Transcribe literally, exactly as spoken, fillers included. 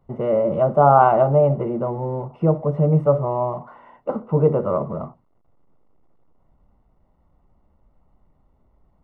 이제 여자 연예인들이 너무 귀엽고 재밌어서 계속 보게 되더라고요.